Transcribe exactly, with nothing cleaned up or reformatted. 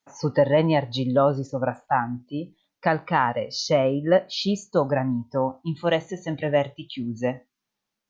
Su terreni argillosi sovrastanti, calcare, shale, scisto o granito, in foreste sempreverdi chiuse.